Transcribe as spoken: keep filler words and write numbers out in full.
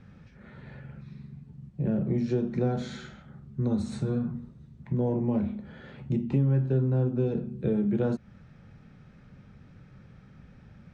Yani ücretler nasıl? Normal. Gittiğim veterinerde e, biraz